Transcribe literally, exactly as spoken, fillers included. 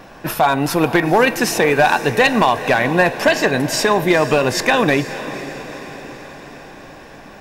Fans will have been worried to see that at the Denmark game, their president, Silvio Berlusconi,